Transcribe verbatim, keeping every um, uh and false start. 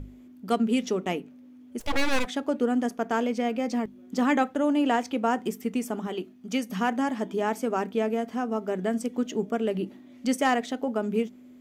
गंभीर चोट आई। इसके बाद आरक्षक को तुरंत अस्पताल ले जाया गया, जहां जहां डॉक्टरों ने इलाज के बाद स्थिति संभाली। जिस धारदार हथियार से वार किया गया था वह गर्दन से कुछ ऊपर लगी, जिससे आरक्षक को गंभीर